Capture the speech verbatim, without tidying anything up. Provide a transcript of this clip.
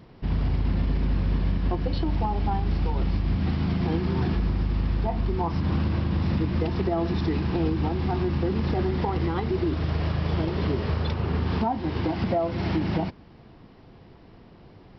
Official qualifying scores. Lane one. Deputy Moscow. With decibels street A one thirty-seven point nine dB. Lane two. Project decibels street.